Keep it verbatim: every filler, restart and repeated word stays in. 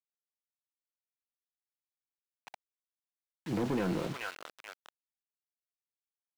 どこにあんの？